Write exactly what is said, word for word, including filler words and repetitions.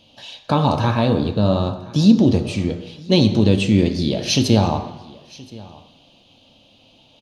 刚好他还有一个第一部的剧，那一部的剧也是叫